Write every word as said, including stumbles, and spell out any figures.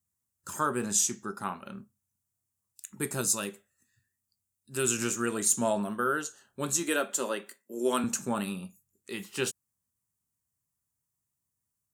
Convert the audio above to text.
carbon is super common. Because, like, those are just really small numbers. Once you get up to, like, one twenty, it's just